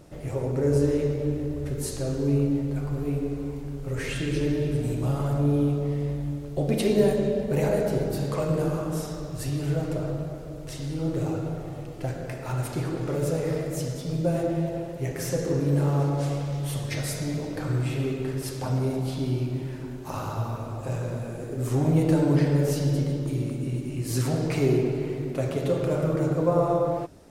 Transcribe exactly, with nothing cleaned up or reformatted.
Jeho obrazy představují takový rozšíření vnímání obyčejné reality, co kolem nás, zvířata, příroda, tak ale v těch obrazech cítíme, jak se prolíná současný okamžik z paměti a e, vůně tam můžeme cítit i, i, i zvuky, tak je to opravdu taková